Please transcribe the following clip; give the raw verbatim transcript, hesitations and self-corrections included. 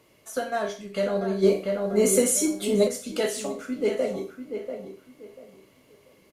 personnage du calendrier nécessite une explication plus détaillée.